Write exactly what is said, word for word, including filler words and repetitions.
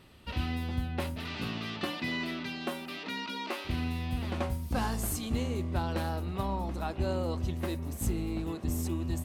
Fasciné par la mandragore qu'il fait pousser au-dessous de